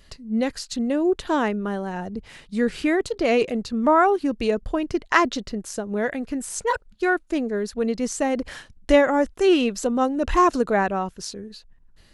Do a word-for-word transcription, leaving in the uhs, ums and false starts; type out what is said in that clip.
next to no time, my lad. You're here today, and tomorrow you'll be appointed adjutant somewhere and can snap your fingers when it is said, 'There are thieves among the Pavlograd officers.'